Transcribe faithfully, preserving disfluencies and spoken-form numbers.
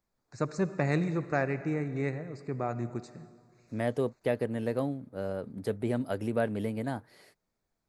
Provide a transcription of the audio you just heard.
सबसे पहली जो प्रायोरिटी है ये है, उसके बाद ही कुछ है। मैं तो अब क्या करने लगा हूँ, अ, जब भी हम अगली बार मिलेंगे ना,